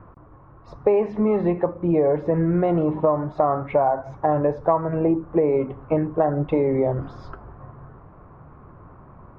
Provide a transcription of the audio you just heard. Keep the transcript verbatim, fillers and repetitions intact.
Space music appears in many film soundtracks and is commonly played in planetariums.